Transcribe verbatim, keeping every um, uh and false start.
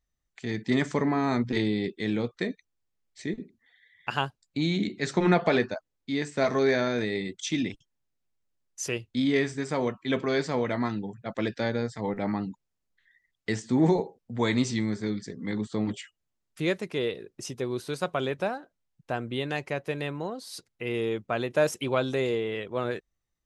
que tiene forma de elote, ¿sí? Ajá, Y es como una paleta y está rodeada de chile sí. y es de sabor, y lo probé de sabor a mango. La paleta era de sabor a mango. Estuvo buenísimo ese dulce, me gustó mucho. Fíjate que si te gustó esa paleta, también acá tenemos eh, paletas igual de, bueno,